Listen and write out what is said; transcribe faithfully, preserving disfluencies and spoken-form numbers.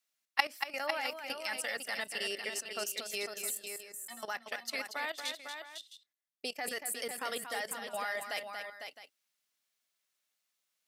I feel I like feel the answer like is going to be you're supposed to use an electric toothbrush because it's, it probably does more like